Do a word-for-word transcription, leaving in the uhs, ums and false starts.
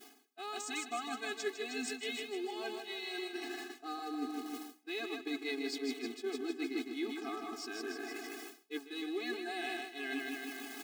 Uh, Saint Bonaventure is, is the one, and um, they have a big game this weekend too. We're thinking UConn on Saturday. If they win that and